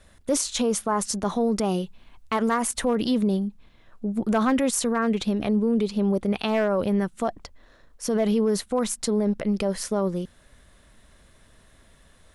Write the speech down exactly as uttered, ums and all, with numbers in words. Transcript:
This chase lasted the whole day. At last, toward evening, the hunters surrounded him and wounded him with an arrow in the foot, so that he was forced to limp and go slowly.